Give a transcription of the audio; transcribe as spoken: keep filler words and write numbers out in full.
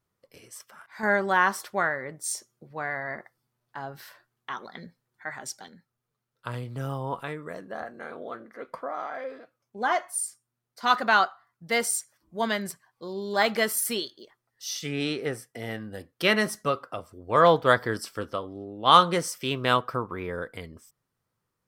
is fun. Her last words were of Alan, her husband. I know. I read that and I wanted to cry. Let's talk about this woman's legacy. She is in the Guinness Book of World Records for the longest female career in